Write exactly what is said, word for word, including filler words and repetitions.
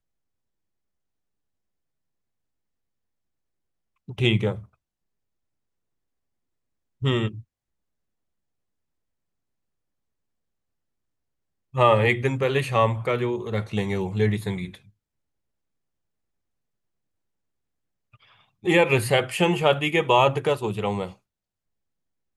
ठीक है। हम्म। हाँ, एक दिन पहले शाम का जो रख लेंगे वो लेडी संगीत। यार रिसेप्शन शादी के बाद का सोच रहा हूँ मैं।